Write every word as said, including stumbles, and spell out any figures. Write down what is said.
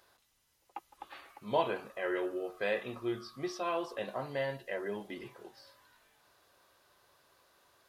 Modern aerial warfare includes missiles and unmanned aerial vehicles.